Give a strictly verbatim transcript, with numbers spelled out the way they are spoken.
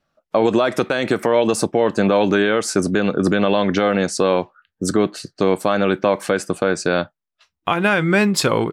I would like to thank you for all the support in all the years. It's been it's been a long journey, so it's good to finally talk face to face. Yeah, I know, mental.